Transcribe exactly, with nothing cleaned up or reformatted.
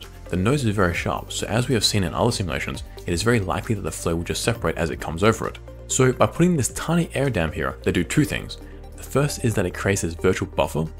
The nose is very sharp, so as we have seen in other simulations, it is very likely that the flare will just separate as it comes over it. So by putting this tiny air dam here, they do two things. The first is that it creates this virtual buffer